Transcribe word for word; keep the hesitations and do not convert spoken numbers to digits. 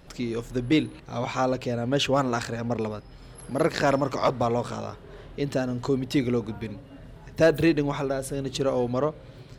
kii of the bill waxa la keenaa meesha waan la akhriyaa mar labaad mararka qaar marka cod baa loo qaadaa inta aan committee loo gudbin third reading waxa la aasayna jira oo maro